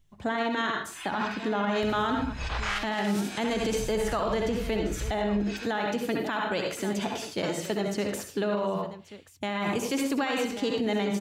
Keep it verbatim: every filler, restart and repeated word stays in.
play mats that I could lie him on, um, and they're just, it's got all the different um, like different fabrics and textures for them to explore. Yeah, it's just the ways of keeping them